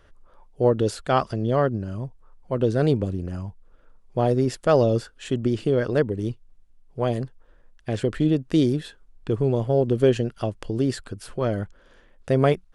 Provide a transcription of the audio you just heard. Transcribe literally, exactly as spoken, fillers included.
Or does Scotland Yard know, or does anybody know, why these fellows should be here at liberty, when, as reputed thieves, to whom a whole division of police could swear, they might